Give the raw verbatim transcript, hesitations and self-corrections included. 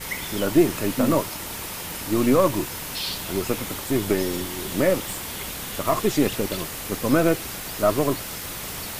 ילדים, קייטנות, יולי-אוגוסט. אני עושה את התקציב במרץ, שכחתי שיש קייטנות. זאת אומרת, לעבור על